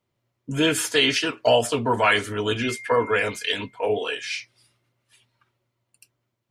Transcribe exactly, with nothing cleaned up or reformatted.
This station also provides religious programs in Polish.